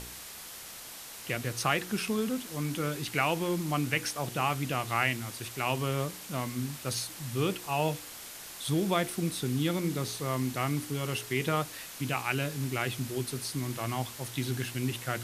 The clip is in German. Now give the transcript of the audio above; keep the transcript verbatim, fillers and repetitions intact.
ja, der Zeit geschuldet und äh, ich glaube, man wächst auch da wieder rein. Also ich glaube, ähm, das wird auch so weit funktionieren, dass ähm, dann früher oder später wieder alle im gleichen Boot sitzen und dann auch auf diese Geschwindigkeit